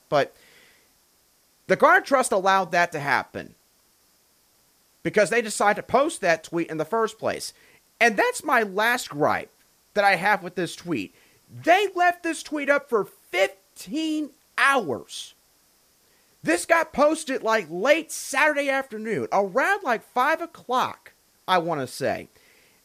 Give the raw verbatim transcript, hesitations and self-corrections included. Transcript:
But the Guard Trust allowed that to happen because they decided to post that tweet in the first place. And that's my last gripe that I have with this tweet. They left this tweet up for fifteen hours. This got posted like late Saturday afternoon, around like five o'clock, I want to say.